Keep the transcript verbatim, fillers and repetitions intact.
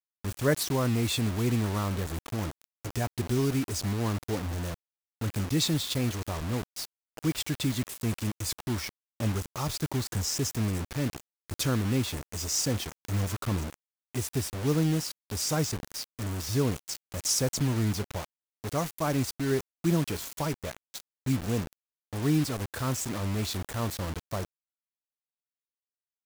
With threats to our nation waiting around every corner, adaptability is more important than ever. When conditions change without notice, quick strategic thinking is crucial, and with obstacles consistently impending, determination is essential in overcoming them. It's this willingness, decisiveness, and resilience that sets Marines apart. With our fighting spirit, we don't just fight battles, we win them. Marines are the constant our nation counts on to fight